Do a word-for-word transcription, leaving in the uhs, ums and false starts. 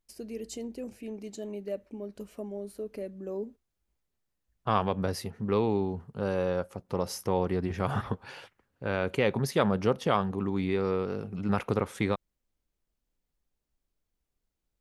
visto di recente un film di Johnny Depp molto famoso che è Blow. Ah, vabbè, sì, Blow eh, ha fatto la storia, diciamo. Eh, che è, come si chiama? George Young, lui, eh, il narcotrafficante.